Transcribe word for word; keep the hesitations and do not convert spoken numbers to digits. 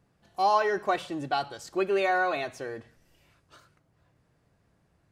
All your questions about the squiggly arrow answered.